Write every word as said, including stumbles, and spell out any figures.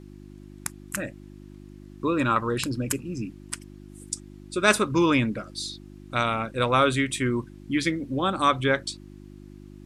Hey, Boolean operations make it easy. So that's what Boolean does. Uh, it allows you to, using one object,